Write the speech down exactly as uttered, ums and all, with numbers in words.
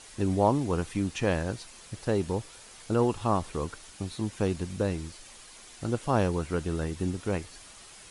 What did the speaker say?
In one were a few chairs, a table, an old hearthrug, and some faded baize, and a fire was ready laid in the grate.